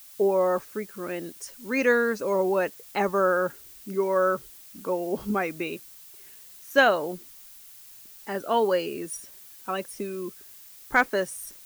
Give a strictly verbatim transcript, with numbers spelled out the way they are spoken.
or frequent readers or whatever your goal might be. So, as always, I like to preface